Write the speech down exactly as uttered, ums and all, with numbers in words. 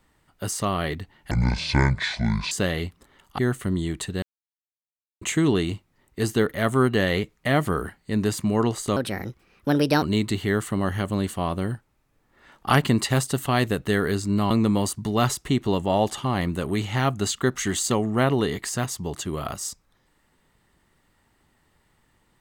aside and essentially say, I hear from you today. Truly, is there ever a day, ever, in this mortal sojourn, when we don't need to hear from our Heavenly Father? I can testify that there is not among the most blessed people of all time that we have the Scriptures so readily accessible to us.